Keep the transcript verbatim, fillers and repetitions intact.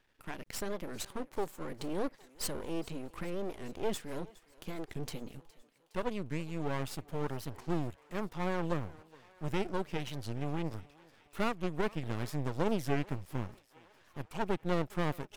Democratic senators hopeful for a deal so aid to Ukraine and Israel can continue. W B U R supporters include Empire Loan, with eight locations in New England, proudly recognizing the Lenny Zakin Fund, a public nonprofit